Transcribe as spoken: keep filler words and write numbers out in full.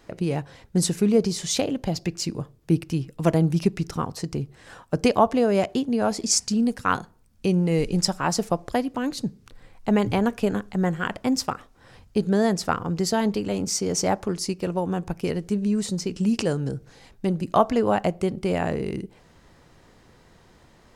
vi er. Men selvfølgelig er de sociale perspektiver vigtige, og hvordan vi kan bidrage til det. Og det oplever jeg egentlig også i stigende grad en uh, interesse for bredt i branchen. At man anerkender, at man har et ansvar. Et medansvar. Om det så er en del af ens C S R-politik, eller hvor man parkerer det, det er vi jo sådan set ligeglade med. Men vi oplever, at den der... Øh,